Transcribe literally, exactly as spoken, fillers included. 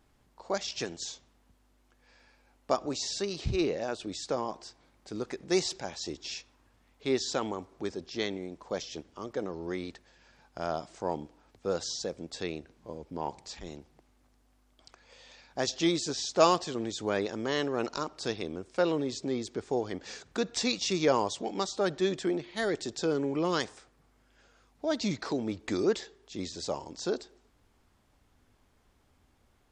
questions. But we see here, as we start to look at this passage, here's someone with a genuine question. I'm going to read uh, from verse seventeen of Mark ten. As Jesus started on his way, a man ran up to him and fell on his knees before him. "Good teacher," he asked, "what must I do to inherit eternal life?" "Why do you call me good?" Jesus answered.